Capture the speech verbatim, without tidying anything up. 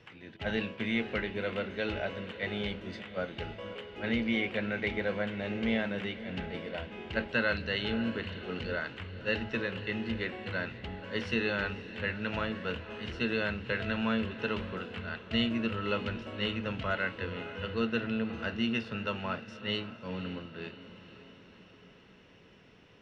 அதில் பிரியப்படுகிறவர்கள் அதன் கனியை புசிப்பார்கள். மனைவியை கண்ணடைகிறவன் நன்மையானதை கண்ணடைகிறான், கர்த்தரால் தயவும் பெற்றுக் கொள்கிறான். தரித்திரன் கெஞ்சி கேட்கிறான், ஐஸ்வர்யவான் கடினமாய் ஐஸ்வர்யவான் கடினமாய் உத்தரவு கொடுக்கிறான். சிநேகிதர் உள்ளவன் சிநேகிதம் பாராட்டவேன், சகோதரனிலும் அதிக சொந்தமாய் சிநேகிப்பவனும் உண்டு.